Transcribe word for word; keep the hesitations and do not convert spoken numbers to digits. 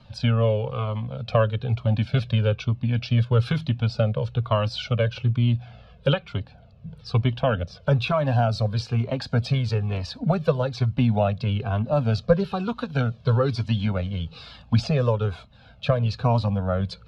zero um, target in twenty fifty that should be achieved, where fifty percent of the cars should actually be electric. So big targets. And China has obviously expertise in this with the likes of B Y D and others. But if I look at the, the roads of the U A E, we see a lot of Chinese cars on the roads.